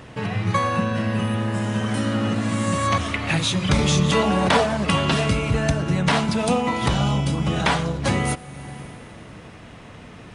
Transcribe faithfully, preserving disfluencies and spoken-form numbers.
还是于是中那个流泪的脸盆头。